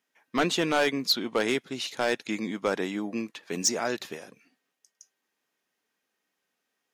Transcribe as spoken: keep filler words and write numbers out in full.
Manche neigen zu Überheblichkeit gegenüber der Jugend, wenn sie alt werden.